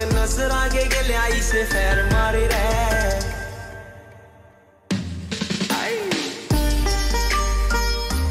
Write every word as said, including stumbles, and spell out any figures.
नजर आगे गलियाई से फैर मारे रहे।